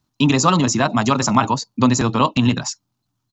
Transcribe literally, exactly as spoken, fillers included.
Ingresó a la Universidad Mayor de San Marcos, donde se doctoró en Letras.